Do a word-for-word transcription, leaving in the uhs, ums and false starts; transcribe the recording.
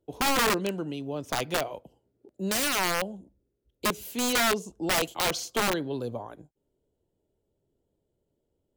who will remember me once I go? Now, it feels like our story will live on.